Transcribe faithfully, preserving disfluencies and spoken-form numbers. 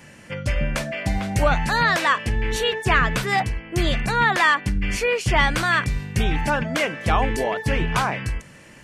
我饿了，吃饺子。你饿了，吃什么？米饭面条我最爱。